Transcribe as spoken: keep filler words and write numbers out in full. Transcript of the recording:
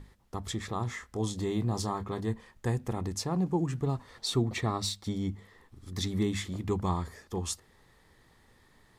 Ta přišla až později na základě té tradice, nebo už byla součástí v dřívějších dobách toho?